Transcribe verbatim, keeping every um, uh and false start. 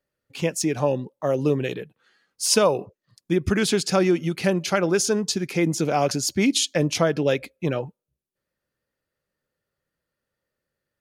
can't see at home are illuminated. So the producers tell you, you can try to listen to the cadence of Alex's speech and try to like, you know,